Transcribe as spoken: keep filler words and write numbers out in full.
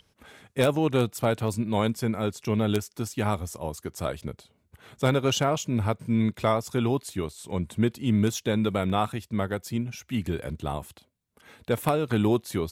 Er wurde zweitausendneunzehn als Journalist des Jahres ausgezeichnet. Seine Recherchen hatten Klaas Relotius und mit ihm Missstände beim Nachrichtenmagazin Spiegel entlarvt. Der Fall Relotius